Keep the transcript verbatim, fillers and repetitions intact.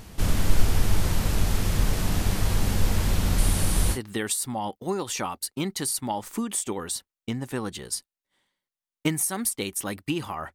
Their small oil shops into small food stores in the villages. In some states like Bihar,